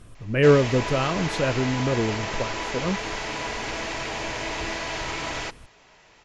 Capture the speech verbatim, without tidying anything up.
The mayor of the town sat in the middle of the platform.